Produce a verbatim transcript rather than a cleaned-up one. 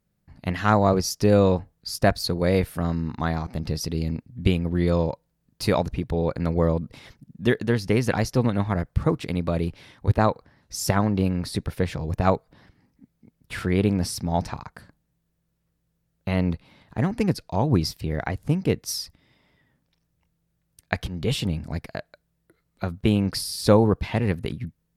and how I was still steps away from my authenticity and being real to all the people in the world. There, there's days that I still don't know how to approach anybody without sounding superficial, without creating the small talk. And I don't think it's always fear. I think it's a conditioning, like a, of being so repetitive that you